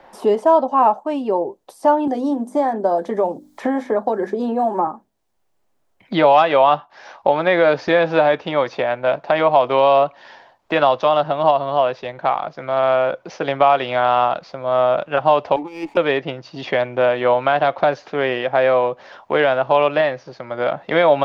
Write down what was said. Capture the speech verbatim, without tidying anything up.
学校的话会有相应的硬件的这种知识或者是应用吗？有啊有啊，我们那个实验室还挺有钱的，它有好多电脑装了很好很好的显卡，什么四零八零啊，什么，然后头盔设备也挺齐全的，有 Meta Quest 三，还有微软的 HoloLens 什么的。因为我们